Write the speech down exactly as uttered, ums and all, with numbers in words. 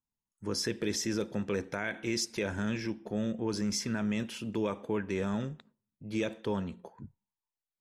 Você precisa completar este arranjo com os ensinamentos do acordeão diatônico.